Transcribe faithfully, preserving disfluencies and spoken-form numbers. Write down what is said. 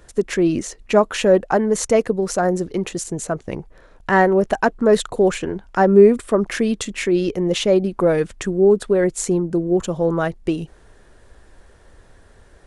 The trees, Jock showed unmistakable signs of interest in something, and with the utmost caution, I moved from tree to tree in the shady grove towards where it seemed the waterhole might be.